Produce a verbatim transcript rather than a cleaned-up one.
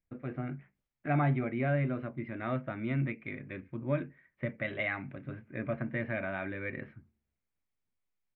pues son la mayoría de los aficionados también de que del fútbol se pelean, pues entonces es bastante desagradable ver eso.